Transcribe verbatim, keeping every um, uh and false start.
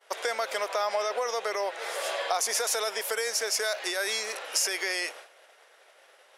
Los temas que no estábamos de acuerdo, pero así se hacen las diferencias y ahí se